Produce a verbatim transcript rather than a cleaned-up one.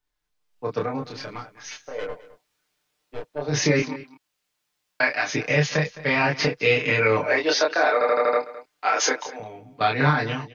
Potorramo se llama Sphero. No sé si hay así, S P H E R O. Ellos sacaron hace como varios años